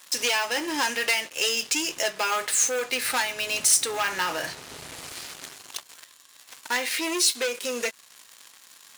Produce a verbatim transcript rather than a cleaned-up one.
to the oven, one hundred eighty, about forty-five minutes to one hour. I finished baking the